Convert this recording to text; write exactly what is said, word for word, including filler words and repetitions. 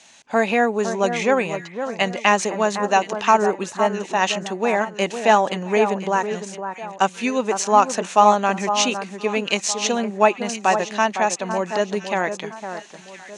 Her hair was luxuriant, and as it was without the powder it was then the fashion to wear, it fell in raven blackness. A few of its locks had fallen on her cheek, giving its chilling whiteness by the contrast a more deadly character.